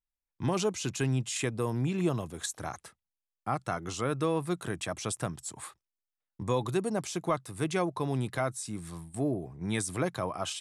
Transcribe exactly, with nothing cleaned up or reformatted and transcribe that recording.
może przyczynić się do milionowych strat, a także do wykrycia przestępców. Bo gdyby na przykład Wydział Komunikacji w W nie zwlekał aż